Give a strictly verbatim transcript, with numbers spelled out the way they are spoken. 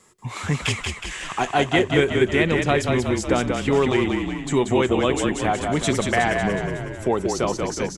I, I get that the, the Daniel Tice move was done purely to avoid the luxury tax, which is a bad move for the Celtics.